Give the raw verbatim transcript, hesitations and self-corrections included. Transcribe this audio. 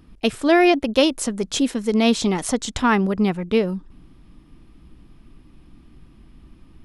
A flurry at the gates of the chief of the nation at such a time would never do.